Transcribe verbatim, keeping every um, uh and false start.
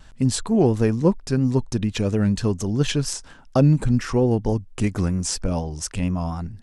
In school, they looked and looked at each other until delicious, uncontrollable giggling spells came on.